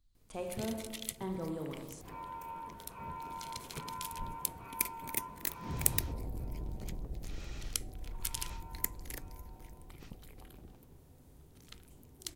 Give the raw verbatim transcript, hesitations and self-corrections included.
Take her and go your ways.